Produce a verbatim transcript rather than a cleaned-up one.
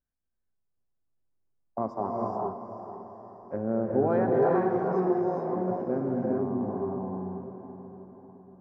اه صعب صعب. آه هو يعني انا يعني اصلا في الافلام آه